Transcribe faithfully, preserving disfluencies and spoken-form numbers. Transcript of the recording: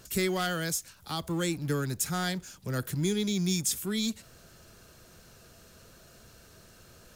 K Y R S operating during a time when our community needs free